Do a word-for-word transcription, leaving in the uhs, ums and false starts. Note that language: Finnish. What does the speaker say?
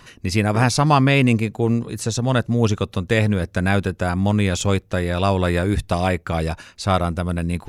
Niin siinä on vähän sama meininki kuin itse asiassa monet muusikot on tehnyt, että näytetään monia soittajia ja laulajia yhtä aikaa ja saadaan tämmöinen niin kuin